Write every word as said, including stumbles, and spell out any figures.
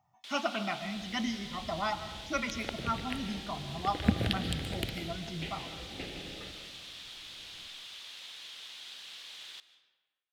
ถ้าจะเป็นแบบนั้นจริงๆก็ดีครับแต่ว่าช่วยไปเช็คสภาพห้องให้ดีก่อนนะครับว่ามันโอเคแล้วจริงๆหรือเปล่า